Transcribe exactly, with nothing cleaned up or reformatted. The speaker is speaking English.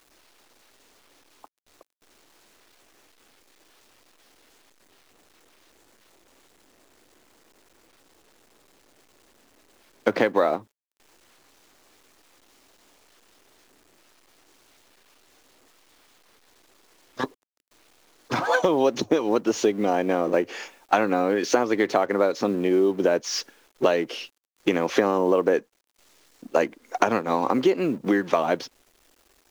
Okay, bro. what the, what the Sigma? I know, like, I don't know. It sounds like you're talking about some noob that's like, you know, feeling a little bit like, I don't know. I'm getting weird vibes.